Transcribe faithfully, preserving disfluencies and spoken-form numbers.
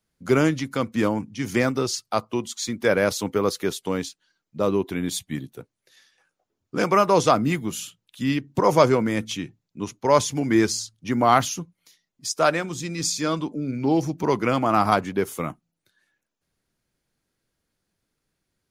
grande campeão de vendas a todos que se interessam pelas questões da doutrina espírita. Lembrando aos amigos que provavelmente no próximo mês de março estaremos iniciando um novo programa na Rádio Idefran.